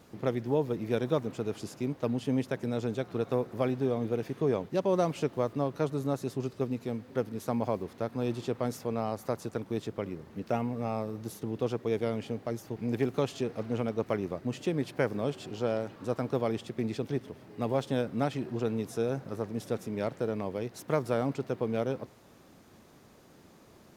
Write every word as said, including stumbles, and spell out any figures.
prawidłowy i wiarygodny przede wszystkim, to musimy mieć takie narzędzia, które to walidują i weryfikują. Ja podam przykład. No, każdy z nas jest użytkownikiem pewnie samochodów, tak? No, jedziecie Państwo na stację, tankujecie paliwo i tam na dystrybutorze pojawiają się Państwu wielkości odmierzonego paliwa. Musicie mieć pewność, że zatankowaliście pięćdziesiąt litrów. No właśnie nasi urzędnicy z administracji miar terenowej sprawdzają, czy te pomiary